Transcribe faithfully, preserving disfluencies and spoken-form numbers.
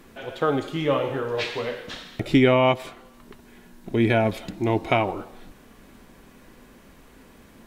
We'll turn the key on here real quick. The key off, we have no power.